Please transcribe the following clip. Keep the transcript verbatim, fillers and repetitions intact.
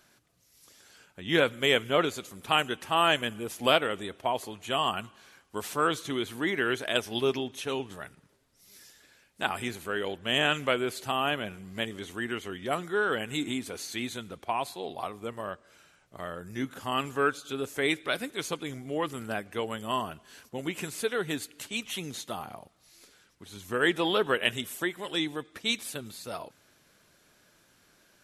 You have, may have noticed that from time to time in this letter, the Apostle John refers to his readers as little children. Now, he's a very old man by this time, and many of his readers are younger, and he, he's a seasoned apostle. A lot of them are, are new converts to the faith, but I think there's something more than that going on. When we consider his teaching style, which is very deliberate, and he frequently repeats himself,